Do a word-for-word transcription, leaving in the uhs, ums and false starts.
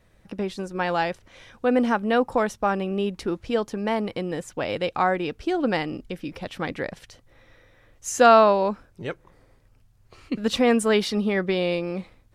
occupations of my life, women have no corresponding need to appeal to men in this way. They already appeal to men, if you catch my drift. So, yep. The translation here being,